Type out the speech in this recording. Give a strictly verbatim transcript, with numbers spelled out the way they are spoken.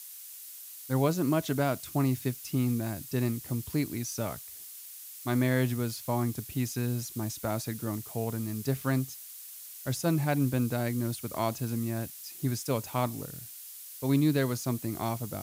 There wasn't much about twenty fifteen that didn't completely suck. My marriage was falling to pieces, my spouse had grown cold and indifferent, our son hadn't been diagnosed with autism yet, he was still a toddler, but we knew there was something off about